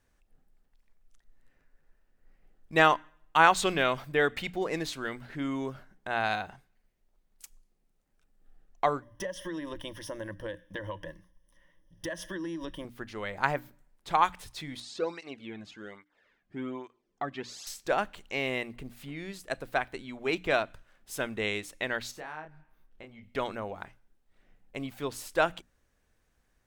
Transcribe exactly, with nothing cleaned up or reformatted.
Now, I also know there are people in this room who uh, are desperately looking for something to put their hope in, desperately looking for joy. I have talked to so many of you in this room who are just stuck and confused at the fact that you wake up some days and are sad and you don't know why. And you feel stuck